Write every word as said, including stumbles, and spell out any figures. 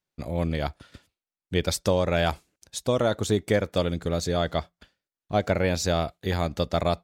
on ja niitä storeja. Storeja, kun siinä kertoo, niin kyllä siinä aika, aika riensi ja ihan tota rat,